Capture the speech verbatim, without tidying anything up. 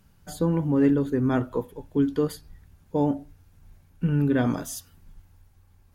Son los modelos de Márkov ocultos o n-gramas.